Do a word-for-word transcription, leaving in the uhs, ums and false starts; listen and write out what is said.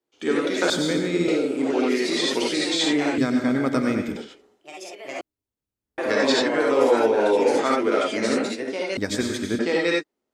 Τι θα σημαίνει η πολυεθνική υποστήριξη για μηχανήματα maintenance. Γιατί σε επίπεδο hardware, ας πούμε, για service και τέτοια είναι